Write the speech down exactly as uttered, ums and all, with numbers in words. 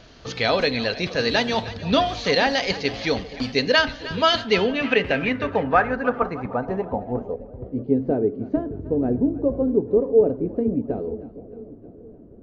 Que ahora en el Artista del Año no será la excepción y tendrá más de un enfrentamiento con varios de los participantes del concurso. Y quién sabe, quizá con algún co-conductor o artista invitado.